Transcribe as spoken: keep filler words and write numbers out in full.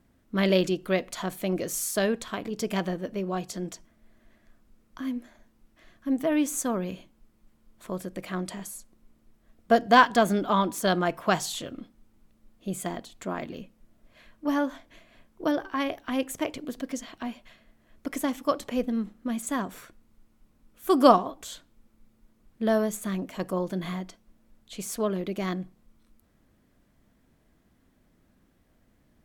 My lady gripped her fingers so tightly together that they whitened. I'm... I'm very sorry, faltered the Countess. But that doesn't answer my question, he said dryly. Well, well, I, I expect it was because I... because I forgot to pay them myself. Forgot? Lower sank her golden head. She swallowed again.